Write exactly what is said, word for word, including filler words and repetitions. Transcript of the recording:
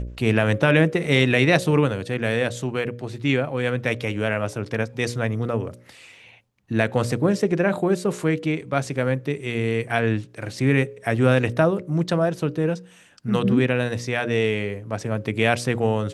que lamentablemente eh, la idea es súper buena, ¿cachai? La idea es súper positiva. Obviamente hay que ayudar a las madres solteras, de eso no hay ninguna duda. La consecuencia que trajo eso fue que básicamente eh, al recibir ayuda del Estado, muchas madres solteras no uh-huh. tuvieran la necesidad de básicamente quedarse con